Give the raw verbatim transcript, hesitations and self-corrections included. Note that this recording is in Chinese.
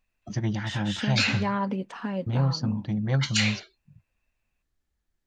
这个压下的太身体狠了，压力太没有大了。什么对，没有什么